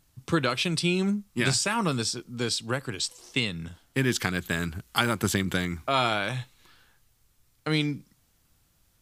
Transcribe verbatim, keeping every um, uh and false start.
production team, yeah. the sound on this this record is thin. It is kind of thin. I thought the same thing. Uh, I mean,